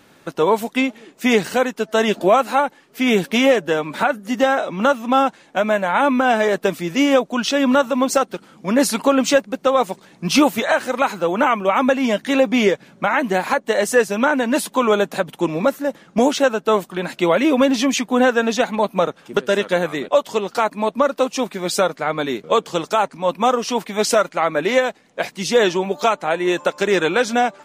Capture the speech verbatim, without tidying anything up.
التوافقي فيه خارطة طريق واضحة، فيه قيادة محددة منظمة، أمانة عامة، هيئة تنفيذية، وكل شيء منظم ومسطر، والناس الكل مشات بالتوافق. نجيو في آخر لحظة ونعملوا عملية انقلابية ما عندها حتى أساس المعنى، الناس الكل ولا تحب تكون ممثلة، ماهوش هذا التوافق اللي نحكيو عليه، وما ينجمش يكون هذا نجاح مؤتمر بالطريقة هذه. ادخل قاعة المؤتمر وتشوف كيفاش صارت العملية، ادخل قاعة المؤتمر وشوف كيفاش صارت العملية، احتجاج ومقاطعة لتقرير اللجنة.